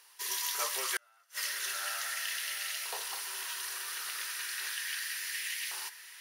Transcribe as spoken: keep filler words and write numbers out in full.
couple of